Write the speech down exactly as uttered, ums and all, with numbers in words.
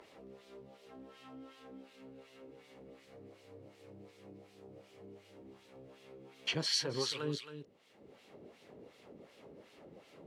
Čas se rozlétl.